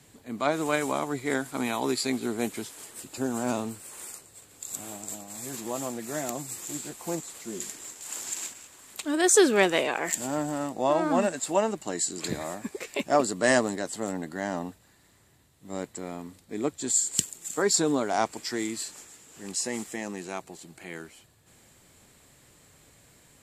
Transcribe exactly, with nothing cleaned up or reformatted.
And by the way, while we're here, I mean, all these things are of interest. You turn around, uh, here's one on the ground. These are quince trees. Oh, this is where they are. Uh-huh. Well, oh. one of, it's one of the places they are. Okay. That was a bad one, got thrown in the ground. But um, they look just very similar to apple trees. They're in the same family as apples and pears.